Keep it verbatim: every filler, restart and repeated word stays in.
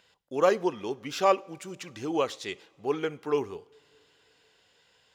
ওরাই বলল বিশাল উঁচু উঁচু ঢেউ আসছে, বললেন প্রৌঢ়।